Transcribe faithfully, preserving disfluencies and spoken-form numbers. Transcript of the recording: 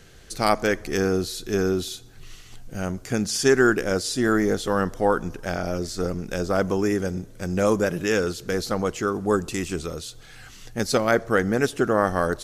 This topic is is um, considered as serious or important as um, as I believe and, and know that it is based on what your word teaches us. And so I pray, minister to our hearts,